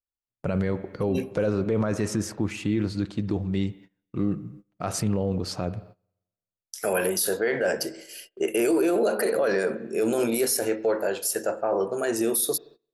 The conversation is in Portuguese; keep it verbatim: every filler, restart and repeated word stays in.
Pra mim, eu, eu prezo bem mais esses cochilos do que dormir hum, assim longo, sabe? Olha, isso é verdade. Eu, eu, acre- olha, eu não li essa reportagem que você está falando, mas eu sou